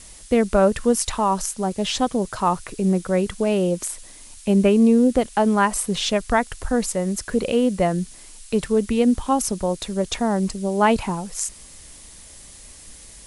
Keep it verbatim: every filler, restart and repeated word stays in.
Their boat was tossed like a shuttlecock in the great waves, and they knew that unless the shipwrecked persons could aid them, it would be impossible to return to the lighthouse.